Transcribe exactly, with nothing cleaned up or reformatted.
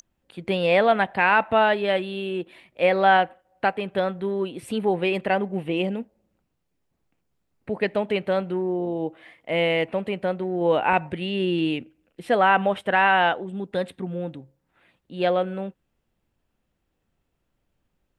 Que tem ela na capa e aí ela tá tentando se envolver, entrar no governo, porque estão tentando estão tentando abrir, sei lá, mostrar os mutantes pro mundo. E ela não